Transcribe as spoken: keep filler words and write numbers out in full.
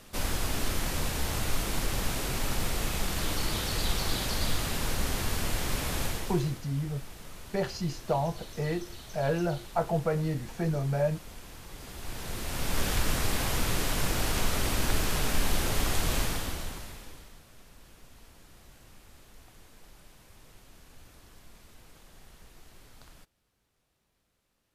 Positive, persistante et, elle, accompagnée du phénomène